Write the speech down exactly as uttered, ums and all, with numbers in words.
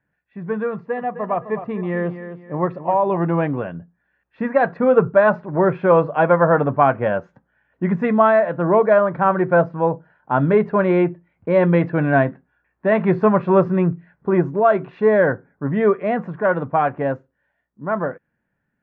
She's been doing stand-up for about fifteen years and works all over New England. She's got two of the best, worst shows I've ever heard on the podcast. You can see Maya at the Rogue Island Comedy Festival on May twenty-eighth and May twenty-ninth. Thank you so much for listening. Please like, share, review, and subscribe to the podcast. Remember,